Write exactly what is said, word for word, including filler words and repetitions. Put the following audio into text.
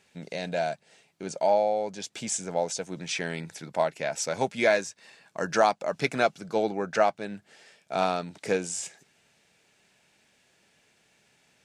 And uh, it was all just pieces of all the stuff we've been sharing through the podcast. So I hope you guys are drop are picking up the gold we're dropping, because um,